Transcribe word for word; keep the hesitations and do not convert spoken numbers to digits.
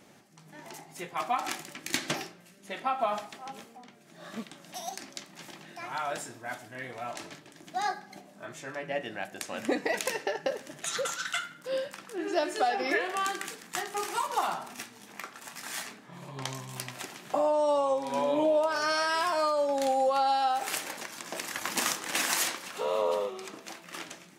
Say Papa. Say Papa. Wow, this is wrapped very well. I'm sure my dad didn't wrap this one. Is that this funny? Is from Grandma and from Papa. Oh, oh. Wow.